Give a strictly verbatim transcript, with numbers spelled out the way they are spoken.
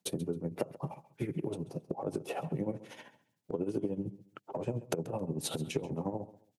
前这边干嘛？为什么我要一直跳？因为我在这边好像得不到什么成就，然后